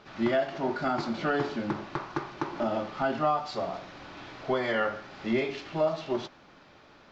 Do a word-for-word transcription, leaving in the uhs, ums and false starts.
the actual concentration of hydroxide, where the H plus was